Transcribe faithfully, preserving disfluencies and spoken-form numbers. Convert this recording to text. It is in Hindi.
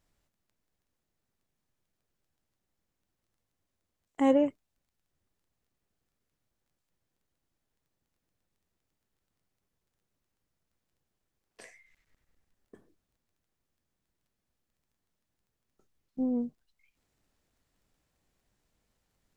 अरे हम्म